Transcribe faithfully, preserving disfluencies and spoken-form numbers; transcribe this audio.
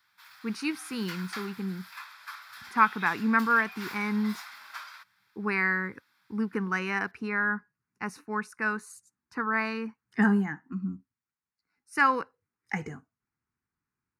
which you've seen, so we can talk about. You remember at the end where Luke and Leia appear as Force ghosts to Rey? Oh, yeah. Mm-hmm. So... I don't.